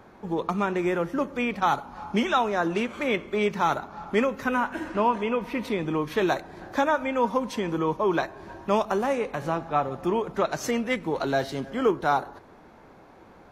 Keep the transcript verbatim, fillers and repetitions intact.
who Amandagero look beat her, Milonia leap meat beat her, Mino cannot no Mino pitching in the low shell light, cannot Mino hoaching in the low whole light, no alay as Agaro through a Saint Deco, a lashing, you looked at.